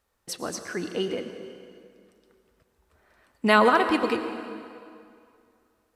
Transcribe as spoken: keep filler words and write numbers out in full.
was created. Now, a lot of people get